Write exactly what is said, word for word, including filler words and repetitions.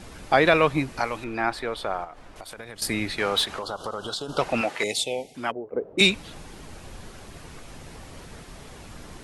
a ir a los, gim- a los gimnasios a, a hacer ejercicios y cosas, pero yo siento como que eso me aburre. Y